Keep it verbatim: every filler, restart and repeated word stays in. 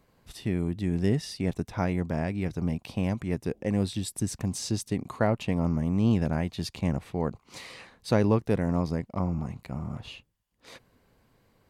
to do this. You have to tie your bag. You have to make camp. You have to, and it was just this consistent crouching on my knee that I just can't afford. So I looked at her and I was like, oh my gosh.